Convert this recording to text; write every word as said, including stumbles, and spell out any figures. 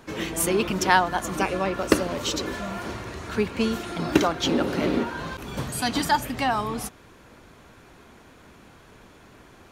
So you can tell that's exactly why you got searched. Creepy and dodgy looking. So I just asked the girls